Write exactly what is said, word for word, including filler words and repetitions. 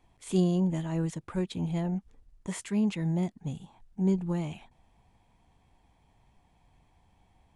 Seeing that I was approaching him, the stranger met me midway.